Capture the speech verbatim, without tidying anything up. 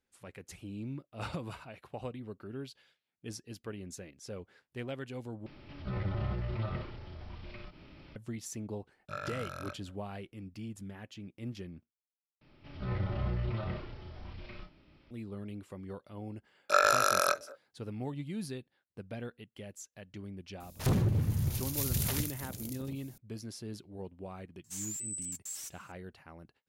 like a team of high quality recruiters is, is pretty insane. So they leverage over every single day, which is why Indeed's matching engine learning from your own preferences. So the more you use it, the better it gets at doing the job. Join more than three and a half million businesses worldwide that use Indeed to hire talent